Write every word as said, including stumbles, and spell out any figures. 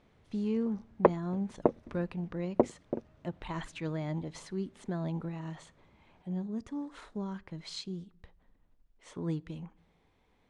Few mounds of broken bricks, a pasture land of sweet-smelling grass, and a little flock of sheep sleeping.